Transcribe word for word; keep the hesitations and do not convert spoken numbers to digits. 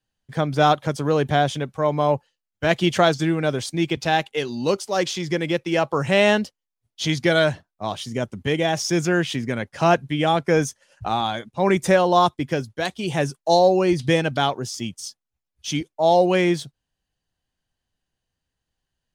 comes out, cuts a really passionate promo. Becky tries to do another sneak attack. It looks like she's going to get the upper hand. She's going to, oh, she's got the big ass scissors. She's going to cut Bianca's uh, ponytail off because Becky has always been about receipts. She always